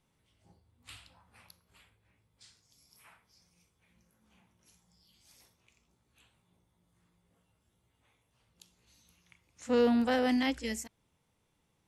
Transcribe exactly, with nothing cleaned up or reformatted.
Phương với bên đó chưa xong.